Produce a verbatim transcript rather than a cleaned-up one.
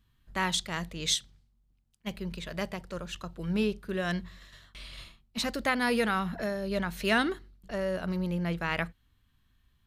táskát is, nekünk is a detektoros kapu még külön, és hát utána jön a, jön a film, ami mindig nagy várakozás.